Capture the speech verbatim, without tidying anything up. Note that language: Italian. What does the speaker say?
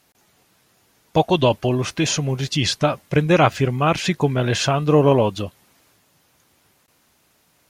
Poco dopo lo stesso musicista prenderà a firmarsi come Alessandro Orologio.